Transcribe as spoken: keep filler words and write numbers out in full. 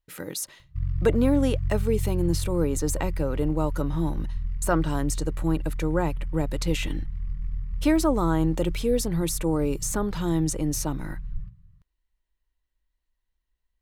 but nearly everything in the stories is echoed in Welcome Home, sometimes to the point of direct repetition. Here's a line that appears in her story Sometimes in Summer.